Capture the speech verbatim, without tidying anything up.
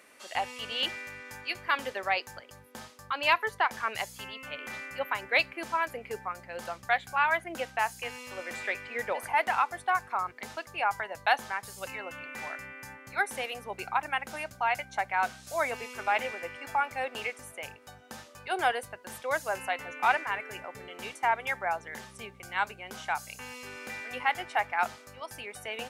With F T D, you've come to the right place. On the offers dot com F T D page, you'll find great coupons and coupon codes on fresh flowers and gift baskets delivered straight to your door. Just head to offers dot com and click the offer that best matches what you're looking for. Your savings will be automatically applied at checkout, or you'll be provided with a coupon code needed to save. You'll notice that the store's website has automatically opened a new tab in your browser, so you can now begin shopping. When you head to checkout, you will see your savings